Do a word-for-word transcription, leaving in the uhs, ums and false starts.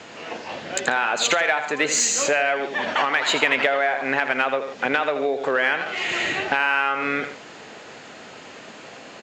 Uh, straight after this, uh, I'm actually going to go out and have another another walk around. Um,